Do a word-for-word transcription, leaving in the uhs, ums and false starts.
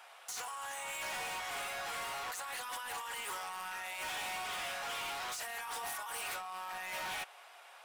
Cause I got my money right. Said I'm a funny guy.